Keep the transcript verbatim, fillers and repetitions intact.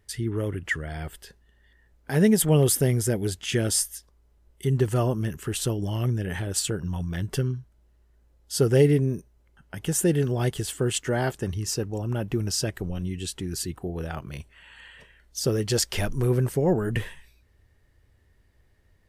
He wrote a draft. I think it's one of those things that was just in development for so long that it had a certain momentum. So they didn't, I guess they didn't like his first draft, and he said, well, I'm not doing a second one. You just do the sequel without me. So they just kept moving forward.